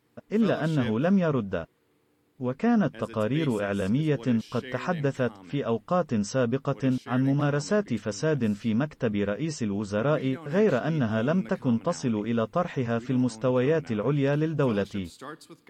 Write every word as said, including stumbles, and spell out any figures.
إلا أنه لم يرد. وكانت تقارير إعلامية قد تحدثت في أوقات سابقة عن ممارسات فساد في مكتب رئيس الوزراء، غير أنها لم تكن تصل إلى طرحها في المستويات العليا للدولة.